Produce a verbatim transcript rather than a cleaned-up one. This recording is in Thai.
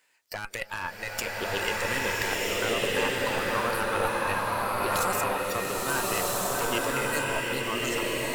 การไปอ่านเนี่ยเก็บรายละเอียดจะไม่เหมือนกันดังนั้นเราไปอ่านก่อนว่าทำอะไรเนี่ยและข้อสองความรู้มากเนี่ยจะมีประเด็นเรื่องของแน่นอนนะครับ